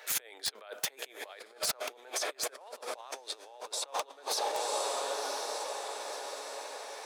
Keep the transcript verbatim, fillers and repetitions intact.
things about taking vitamin supplements is that all the bottles of all the supplements